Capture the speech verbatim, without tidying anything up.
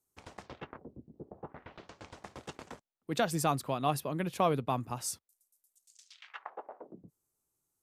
Which actually sounds quite nice, but I'm going to try with a band pass.